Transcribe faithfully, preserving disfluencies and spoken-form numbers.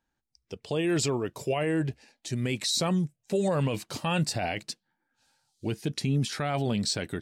The players are required to make some form of contact with the team's traveling secretary.